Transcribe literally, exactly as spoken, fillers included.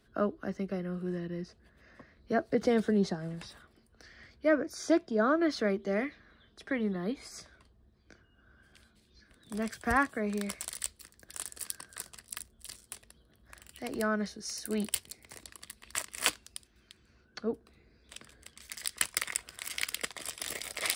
Oh, I think I know who that is. Yep, it's Anthony Simons. Yeah, but sick Giannis right there. It's pretty nice. Next pack right here. That Giannis was sweet. Oh.